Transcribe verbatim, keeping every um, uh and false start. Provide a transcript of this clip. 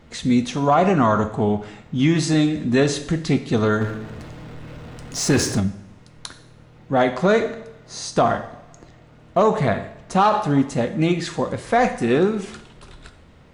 me to write an article using this particular system. Right click, start. Okay, top three techniques for effective